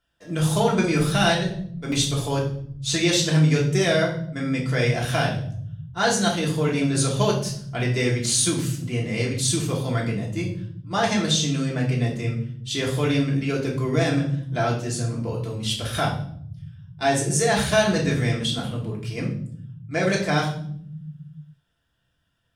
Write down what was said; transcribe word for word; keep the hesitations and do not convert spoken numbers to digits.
נכון במיוחד במשפחות שיש להם יותר ממקרה אחד. אז אנחנו יכולים לזהות על ידי ריצוף די אן איי, ריצוף החומר גנטי, מהם השינויים הגנטיים שיכולים להיות הגורם לאוטיזם באותו משפחה. אז זה אחד מהדברים שאנחנו בודקים. מעבר לכך,